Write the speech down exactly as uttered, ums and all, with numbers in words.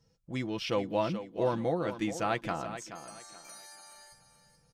We will show one or more of these icons.